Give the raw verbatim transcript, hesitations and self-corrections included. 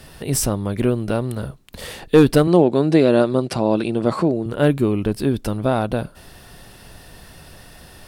i samma grundämne. Utan någondera mental innovation är guldet utan värde.